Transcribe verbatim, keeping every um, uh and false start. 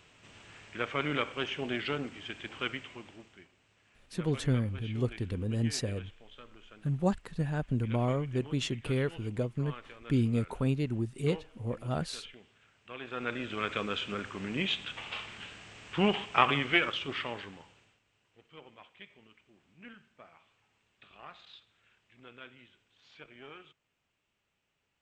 Il a fallu la pression des jeunes qui s'étaient très vite regroupés. Sybil turned and looked at him and then said, "And what could happen tomorrow that we should care for the government being acquainted with it or us?" Dans les analyses de l'internationale communiste, pour arriver à ce changement, on peut remarquer qu'on ne trouve nulle part trace d'une analyse sérieuse